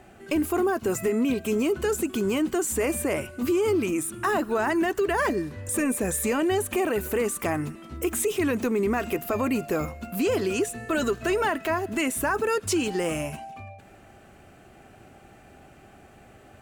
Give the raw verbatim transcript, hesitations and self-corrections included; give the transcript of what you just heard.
En formatos de mil quinientos y quinientos centilitros. Bielis, agua natural. Sensaciones que refrescan. Exígelo en tu minimarket favorito. Bielis, producto y marca de Sabro Chile.